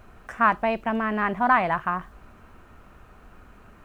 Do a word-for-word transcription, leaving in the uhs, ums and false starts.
ขาดไปประมาณนานเท่าไหร่ล่ะคะ